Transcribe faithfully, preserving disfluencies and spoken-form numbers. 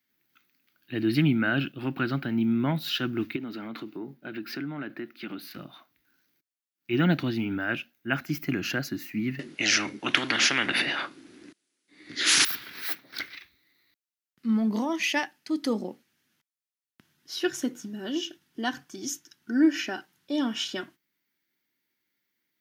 La deuxième image représente un immense chat bloqué dans un entrepôt, avec seulement la tête qui ressort. Et dans la troisième image, l'artiste et le chat se suivent et jouent autour d'un chemin de fer. Mon grand chat Totoro. Sur cette image, l'artiste, le chat et un chien